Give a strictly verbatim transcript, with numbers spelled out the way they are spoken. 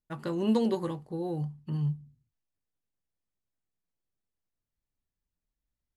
약간 운동도 그렇고, 음.